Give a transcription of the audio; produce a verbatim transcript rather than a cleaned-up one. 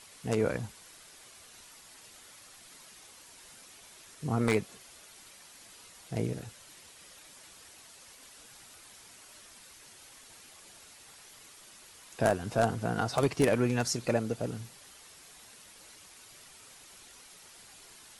ايوه ايوه. مهم جدا. ايوه ايوه. فعلا فعلا فعلا، أنا اصحابي كتير قالوا لي نفس الكلام ده فعلا.